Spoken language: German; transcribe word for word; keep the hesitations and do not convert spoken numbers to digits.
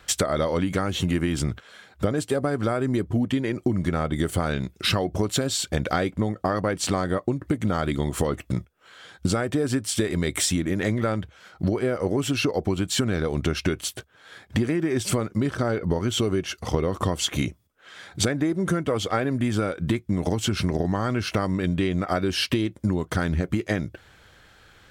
aller Oligarchen gewesen. Dann ist er bei Wladimir Putin in Ungnade gefallen. Schauprozess, Enteignung, Arbeitslager und Begnadigung folgten. Seither sitzt er im Exil in England, wo er russische Oppositionelle unterstützt. Die Rede ist von Michail Borisowitsch Chodorkowski. Sein Leben könnte aus einem dieser dicken russischen Romane stammen, in denen alles steht, nur kein Happy End.